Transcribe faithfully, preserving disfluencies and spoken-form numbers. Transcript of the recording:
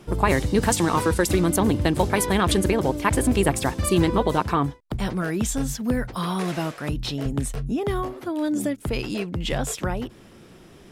Required. New customer offer first three months only. Then full price plan options available. Taxes and fees extra. See mint mobile dot com. At Maurice's, we're all about great jeans. You know, the ones that fit you just right.